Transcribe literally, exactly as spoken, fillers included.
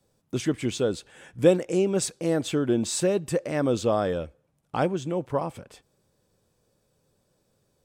The scripture says, "Then Amos answered and said to Amaziah, I was no prophet."